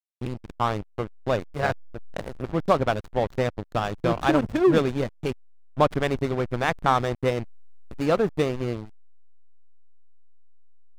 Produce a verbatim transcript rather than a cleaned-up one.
trying to play. Yeah. We're talking about a small sample size, so I don't really yeah, take much of anything away from that comment. And the other thing is,